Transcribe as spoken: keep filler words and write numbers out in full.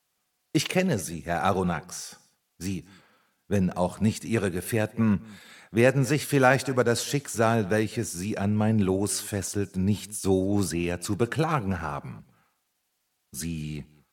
Ich kenne Sie, Herr Arronax. Sie, wenn auch nicht Ihre Gefährten, werden sich vielleicht über das Schicksal, welches Sie an mein Los fesselt, nicht so sehr zu beklagen haben. Sie